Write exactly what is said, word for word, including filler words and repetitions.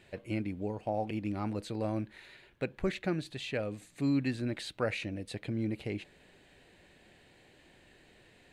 Andy Warhol eating omelets alone. But push comes to shove, food is an expression, it's a communication.